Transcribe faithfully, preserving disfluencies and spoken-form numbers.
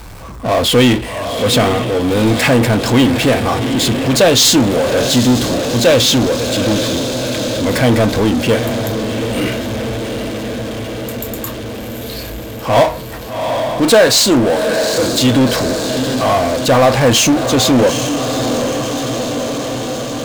啊，所以我想我们看一看投影片啊，就是不再是我的基督徒，不再是我的基督徒。我们看一看投影片。好，不再是我的基督徒啊，加拉太书，这是我